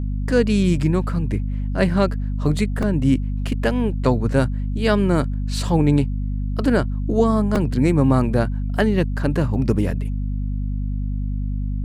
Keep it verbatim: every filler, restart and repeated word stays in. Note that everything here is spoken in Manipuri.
ꯀꯔꯤꯒꯤꯅꯣ ꯈꯪꯗꯦ, ꯑꯩꯍꯥꯛ ꯍꯧꯖꯤꯛꯀꯥꯟꯗꯤ ꯈꯤꯇꯪ ꯇꯧꯕꯗ ꯌꯥꯝꯅ ꯁꯥꯎꯅꯤꯡꯉꯤ ꯑꯗꯨꯅ ꯋꯥ ꯉꯥꯡꯗ꯭ꯔꯤꯉꯩ ꯃꯃꯥꯡꯗ ꯑꯅꯤꯔꯛ ꯈꯟꯊꯍꯧꯗꯕ ꯌꯥꯗꯦ꯫